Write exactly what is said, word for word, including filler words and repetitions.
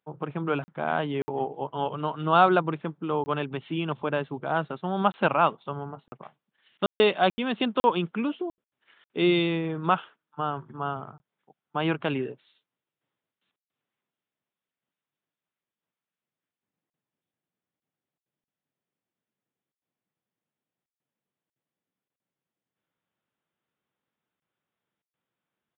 o, por ejemplo, en las calles, o, o- o no, no habla, por ejemplo, con el vecino fuera de su casa. Somos más cerrados, somos más cerrados. Entonces, aquí me siento incluso eh, más, más, más, mayor calidez.